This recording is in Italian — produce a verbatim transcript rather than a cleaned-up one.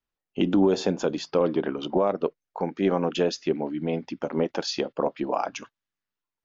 I due, senza distogliere lo sguardo, compivano gesti e movimenti per mettersi a proprio agio.